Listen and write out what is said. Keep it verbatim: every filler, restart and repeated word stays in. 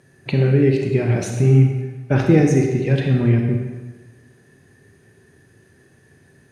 کنار یکدیگر هستیم، وقتی از یکدیگر حمایت می‌کنیم